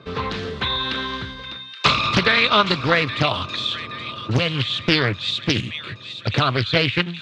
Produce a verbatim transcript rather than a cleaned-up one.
Today on the Grave Talks, When Spirits Speak, a conversation